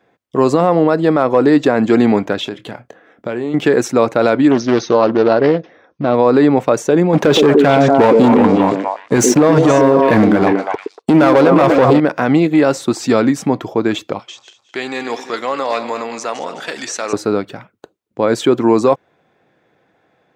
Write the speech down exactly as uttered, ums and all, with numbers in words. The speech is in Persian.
روزا هم اومد یه مقاله جنجالی منتشر کرد. برای اینکه اصلاح طلبی رو زیر سوال ببره، مقاله مفصلی منتشر کرد با این عنوان: اصلاح یا انقلاب. این مقاله مفاهیم عمیقی از سوسیالیسم رو تو خودش داشت. بین نخبگان آلمان اون زمان خیلی سر و صدا کرد. باعث شد روزا